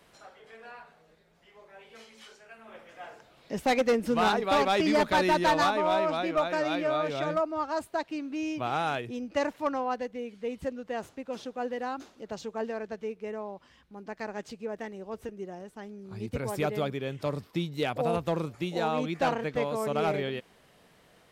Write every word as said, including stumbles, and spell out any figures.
Ez dakit entzun da. Bai, bai, bai, bi bokadillo, bai, bai, bai, bi bokadillo, xolomo agaztakin bi, interfono batetik deitzen dute azpiko sukaldera, eta sukalde horretatik gero montakarga txiki batean igotzen dira, ez? Hain mitikoak diren. Preziatuak diren, tortilla, patata tortilla, ogitarteko zoragarri hori.